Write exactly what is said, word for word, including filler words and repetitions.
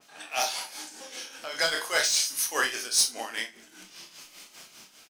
Uh, I've got a question for you this morning.